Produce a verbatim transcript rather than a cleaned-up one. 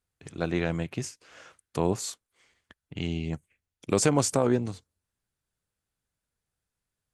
la Liga M X, todos, y los hemos estado viendo.